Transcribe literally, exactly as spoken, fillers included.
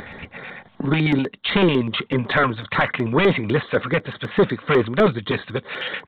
real change in terms of tackling waiting lists. I forget the specific phrase, but that was the gist of it.